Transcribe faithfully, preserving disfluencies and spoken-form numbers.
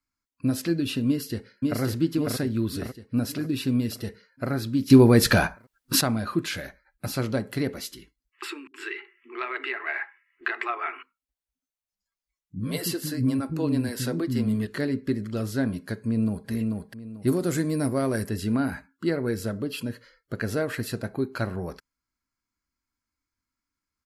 На следующем месте разбить его союзы, на следующем месте разбить его войска. Самое худшее – осаждать крепости. Сунь-цзы, глава первая, Котлован. Месяцы, не наполненные событиями, мелькали перед глазами, как минуты. И вот уже миновала эта зима, первая из обычных, показавшаяся такой короткой.